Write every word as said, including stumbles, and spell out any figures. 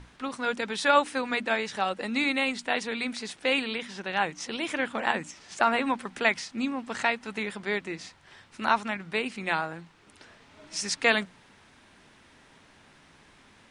Ploeggenoten hebben zoveel medailles gehaald. En nu ineens tijdens de Olympische Spelen liggen ze eruit. Ze liggen er gewoon uit. Ze staan helemaal perplex. Niemand begrijpt wat hier gebeurd is. Vanavond naar de B-finale. Dus het is kennelijk